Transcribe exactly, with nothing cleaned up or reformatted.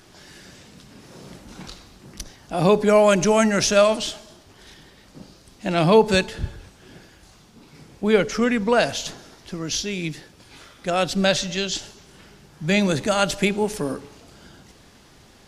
I hope you're all enjoying yourselves, and I hope that we are truly blessed to receive God's messages, being with God's people for